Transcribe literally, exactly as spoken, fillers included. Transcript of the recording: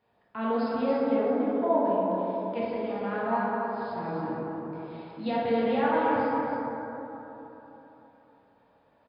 a los pies de un joven que se llamaba Saulo, y apedreaba a Jesús.